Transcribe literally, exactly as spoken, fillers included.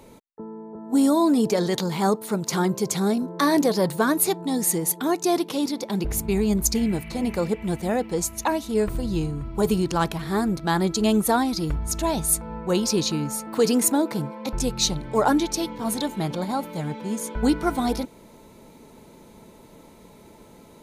We all need a little help from time to time, and at Advance Hypnosis, our dedicated and experienced team of clinical hypnotherapists are here for you. Whether you'd like a hand managing anxiety, stress, weight issues, quitting smoking, addiction, or undertake positive mental health therapies, we provide an